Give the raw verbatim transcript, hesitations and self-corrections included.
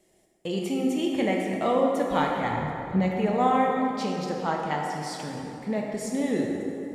A T and T connects an ode to podcast. Connect the alarm, change the podcast you stream. Connect the snooze.